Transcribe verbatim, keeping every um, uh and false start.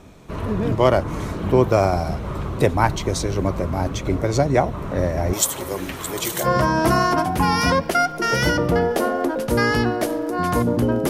Embora toda temática seja uma temática empresarial, é a isto que vamos nos dedicar.